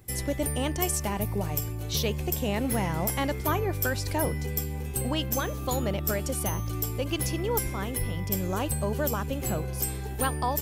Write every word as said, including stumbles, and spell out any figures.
With an anti-static wipe, shake the can well and apply your first coat. Wait one full minute for it to set, then continue applying paint in light overlapping coats while all